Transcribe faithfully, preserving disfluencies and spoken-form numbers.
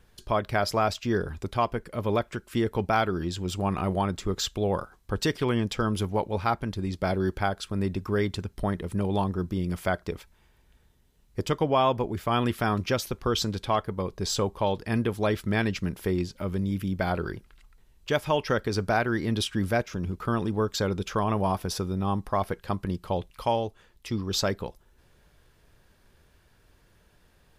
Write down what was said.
podcast last year, the topic of electric vehicle batteries was one I wanted to explore, particularly in terms of what will happen to these battery packs when they degrade to the point of no longer being effective. It took a while, but we finally found just the person to talk about this so-called end-of-life management phase of an E V battery. Jeff Heltrek is a battery industry veteran who currently works out of the Toronto office of the non-profit company called Call to Recycle.